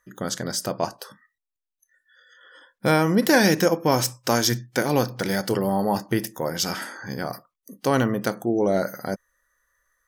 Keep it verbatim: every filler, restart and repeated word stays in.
ikoniskenessä tapahtuu. Miten he te opastaisitte aloittelijaa turvaamaan omat bitcoinsa? Ja toinen, mitä kuulee, että